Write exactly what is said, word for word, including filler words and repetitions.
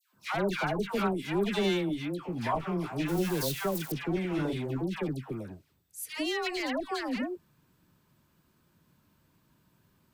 அதற்கு அடுத்த நாள் ஏவுகணையை இயக்கும் வாகனம் அங்கிருந்து ரஷ்யாவுக்கு திரும்பியுள்ளது என்றும் தெரிவித்துள்ளனர்.